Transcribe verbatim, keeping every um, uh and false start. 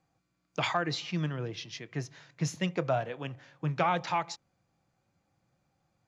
The hardest human relationship. Because because think about it. When, when God talks